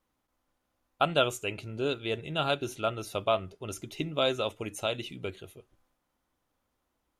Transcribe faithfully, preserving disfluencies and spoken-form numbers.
Andersdenkende werden innerhalb des Landes verbannt, und es gibt Hinweise auf polizeiliche Übergriffe.